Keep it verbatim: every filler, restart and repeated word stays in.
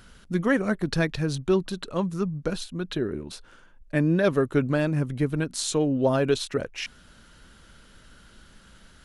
The great architect has built it of the best materials, and never could man have given it so wide a stretch.